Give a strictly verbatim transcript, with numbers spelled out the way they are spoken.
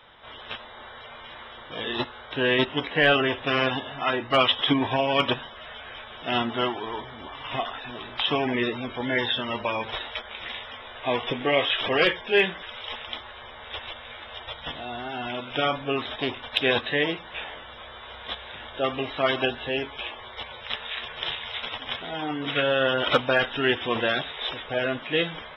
It, uh, it would tell if uh, I brushed too hard and uh, show me information about how to brush correctly. Uh, double stick uh, tape, double-sided tape, and uh, a battery for that apparently.